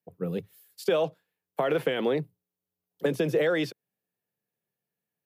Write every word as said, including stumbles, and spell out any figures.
really. Still, part of the family. And since Aries